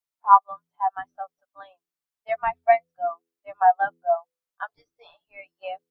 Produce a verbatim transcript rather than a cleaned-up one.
problems, have myself to blame. There my friends go, there my love go. I'm just sitting here, yeah,